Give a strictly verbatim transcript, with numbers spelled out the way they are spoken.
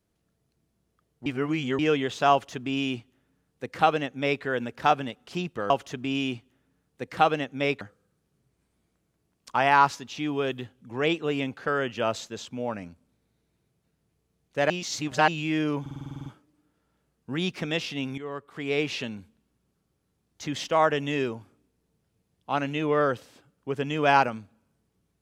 You reveal yourself to be the covenant maker and the covenant keeper, to be the covenant maker. I ask that you would greatly encourage us this morning, that I see you recommissioning your creation to start anew on a new earth with a new Adam,